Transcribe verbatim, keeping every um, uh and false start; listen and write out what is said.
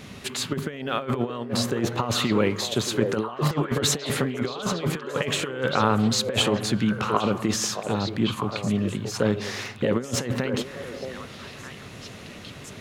We've been overwhelmed these past few weeks just with the love that we've received from you guys, and we feel extra um, special to be part of this uh, beautiful community. So, yeah, we want to say thank you.